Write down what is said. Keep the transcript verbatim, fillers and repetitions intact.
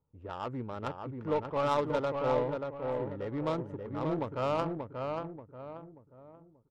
या विमानात इतलो कळाव जाला तो फुडलें विमान चुकना म्हाका